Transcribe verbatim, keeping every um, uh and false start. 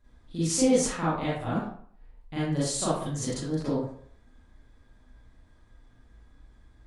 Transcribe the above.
He says, however, and this softens it a little.